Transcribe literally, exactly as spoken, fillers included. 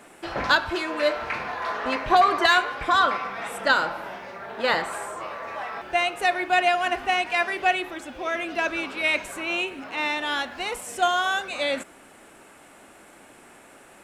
Up here with the Podunk Punk stuff. Yes. Thanks, everybody. I want to thank everybody for supporting W G X C. And uh, this song is